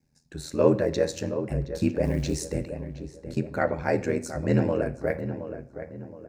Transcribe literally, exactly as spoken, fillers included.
to slow digestion and keep energy steady. Keep carbohydrates minimal at breakfast.